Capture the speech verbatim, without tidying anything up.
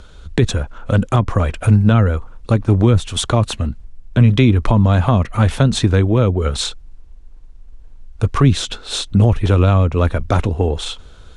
bitter and upright and narrow, like the worst of Scotsmen, and indeed, upon my heart, I fancy they were worse. The priest snorted aloud like a battle-horse.